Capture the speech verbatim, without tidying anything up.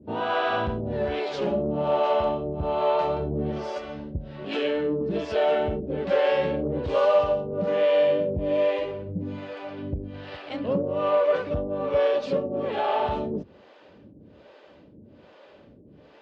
Rachel Wallace, you deserve the great glory. And glory, Rachel Wallace.